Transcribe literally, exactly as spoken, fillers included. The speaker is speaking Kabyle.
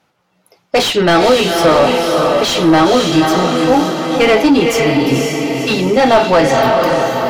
Acemma ur yettruḥ, acemma ur d-yettwuffu, kra din yettbeddil. Yenna Lavoisin.